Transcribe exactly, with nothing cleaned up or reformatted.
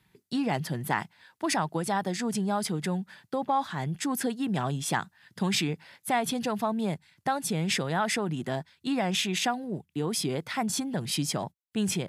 依然存在，不少国家的入境要求中都包含注册疫苗一项。同时，在签证方面，当前首要受理的依然是商务、留学、探亲等需求，并且